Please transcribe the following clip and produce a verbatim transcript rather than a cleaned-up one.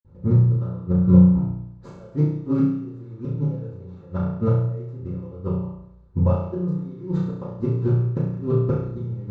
Соответствующее заявление размещено на сайте Белого дома. Байден заявил, что поддерживает проведение